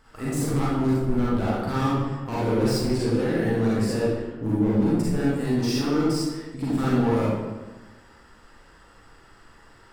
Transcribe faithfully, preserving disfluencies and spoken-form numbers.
Instagram with Bruno dot com. All the recipes are there, and like I said, we will link to them in the show notes. You can find more